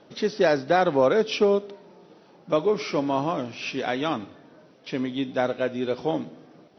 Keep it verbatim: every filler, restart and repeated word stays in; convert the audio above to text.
کسی از در وارد شد و گفت شماها شیعیان چه میگید در غدیر خم